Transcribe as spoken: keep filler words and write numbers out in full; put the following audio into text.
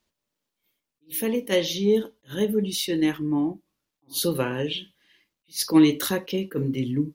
Il fallait agir révolutionnairement, en sauvages, puisqu'on les traquait comme des loups.